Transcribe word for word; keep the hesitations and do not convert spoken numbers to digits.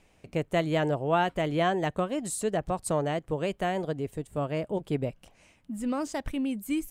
que Taliane Roy. Taliane, la Corée du Sud apporte son aide pour éteindre des feux de forêt au Québec. Dimanche après-midi,